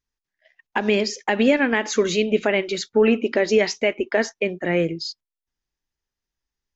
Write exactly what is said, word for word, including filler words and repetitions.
A més, havien anat sorgint diferències polítiques i estètiques entre ells.